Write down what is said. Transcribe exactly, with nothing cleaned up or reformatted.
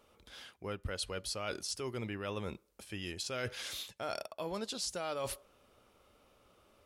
WordPress website, it's still going to be relevant for you. So uh, I want to just start off